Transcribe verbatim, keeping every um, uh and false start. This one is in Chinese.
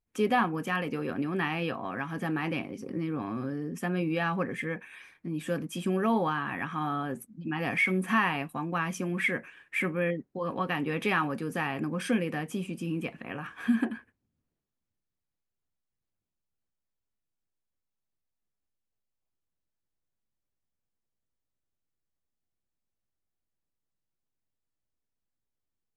鸡蛋我家里就有，牛奶也有，然后再买点那种三文鱼啊，或者是你说的鸡胸肉啊，然后买点生菜、黄瓜、西红柿，是不是？我我感觉这样我就在能够顺利的继续进行减肥了。